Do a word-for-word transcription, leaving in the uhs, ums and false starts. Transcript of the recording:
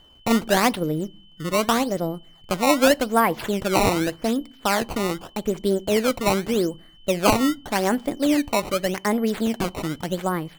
And gradually, little by little, the whole work of life seemed to lie in the faint, far chance of his being able to undo the one triumphantly impulsive and unreasoning outcome of his life.